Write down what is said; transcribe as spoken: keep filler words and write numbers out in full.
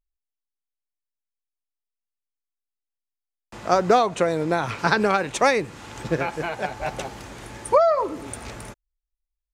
I'm a dog trainer now. I know how to train it. Woo!